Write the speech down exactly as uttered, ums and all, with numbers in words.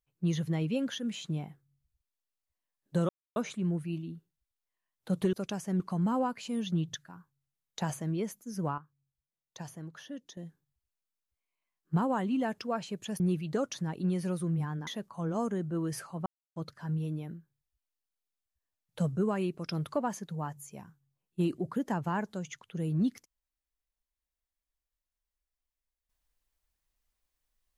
niż w największym śnie. Dorośli mówili, to tylko czasem tylko mała księżniczka, czasem jest zła, czasem krzyczy. Mała Lila czuła się przez niewidoczna i niezrozumiana. Kolory były schowane pod kamieniem. To była jej początkowa sytuacja, jej ukryta wartość, której nikt